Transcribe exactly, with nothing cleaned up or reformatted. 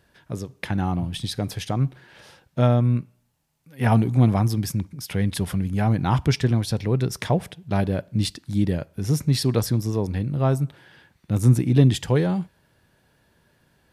Also keine Ahnung, habe ich nicht ganz verstanden. Ähm, ja, und irgendwann waren sie so ein bisschen strange, so von wegen, ja, mit Nachbestellung habe ich gesagt, Leute, es kauft leider nicht jeder. Es ist nicht so, dass sie uns das aus den Händen reißen. Dann sind sie elendig teuer.